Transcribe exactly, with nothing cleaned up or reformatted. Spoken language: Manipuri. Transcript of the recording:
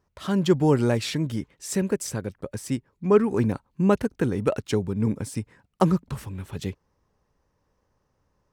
ꯊꯥꯟꯖꯚꯨꯔ ꯂꯥꯏꯁꯪꯒꯤ ꯁꯦꯝꯒꯠ-ꯁꯥꯒꯠꯄ ꯑꯁꯤ, ꯃꯔꯨꯑꯣꯏꯅ ꯃꯊꯛꯇ ꯂꯩꯕ ꯑꯆꯧꯕ ꯅꯨꯡ ꯑꯁꯤ, ꯑꯉꯛꯄ ꯐꯪꯅ ꯐꯖꯩ꯫